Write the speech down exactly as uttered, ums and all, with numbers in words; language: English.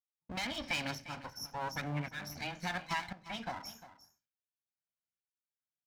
Many famous public schools and universities have a pack of bagels.